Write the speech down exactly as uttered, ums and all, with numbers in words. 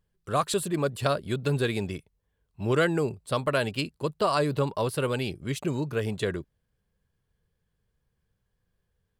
రాక్షసుడి మధ్య యుద్ధం జరిగింది. మురణ్ణు చంపడానికి కొత్త ఆయుధం అవసరమని విష్ణువు గ్రహించాడు.